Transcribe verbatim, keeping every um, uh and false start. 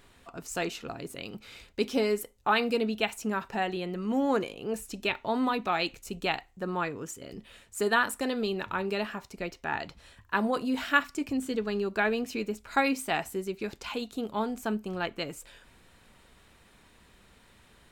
of socializing, because I'm going to be getting up early in the mornings to get on my bike to get the miles in. So that's going to mean that I'm going to have to go to bed. And what you have to consider when you're going through this process is if you're taking on something like this,